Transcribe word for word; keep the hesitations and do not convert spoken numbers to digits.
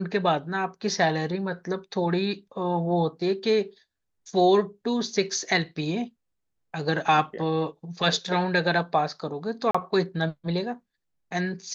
के बाद ना आपकी सैलरी मतलब थोड़ी अ, वो होती है कि फोर टू सिक्स एलपीए। अगर ठीक आप है। फर्स्ट राउंड अगर आप पास करोगे तो आपको इतना मिलेगा, एंड